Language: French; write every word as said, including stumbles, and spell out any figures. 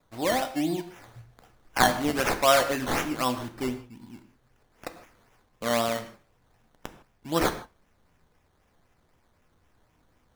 voix ou elle vient de se faire elle aussi envoûter? Ouais. Moi,